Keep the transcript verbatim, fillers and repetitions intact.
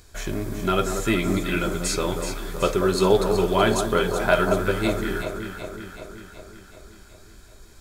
Not a thing in and of itself, but the result of a widespread pattern of behavior.